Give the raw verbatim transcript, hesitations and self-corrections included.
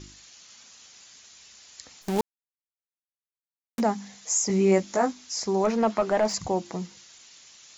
Света сложно по гороскопу.